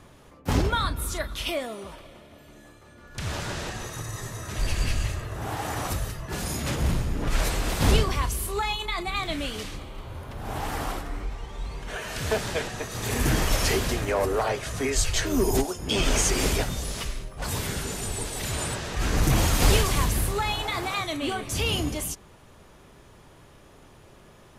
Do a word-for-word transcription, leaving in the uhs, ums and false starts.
Monster kill! You have slain an enemy! Taking your life is too easy. You have slain an enemy! Your team destroyed.